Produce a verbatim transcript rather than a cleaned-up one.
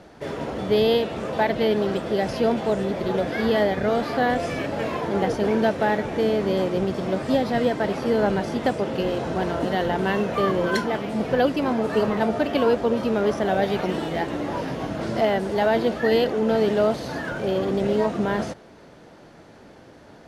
de parte de mi investigación por mi trilogía de rosas. En la segunda parte de, de mi trilogía ya había aparecido Damasita porque, bueno, era la amante de... Es la, la última, digamos, la mujer que lo ve por última vez a Lavalle con vida. Eh, Lavalle fue uno de los eh, enemigos más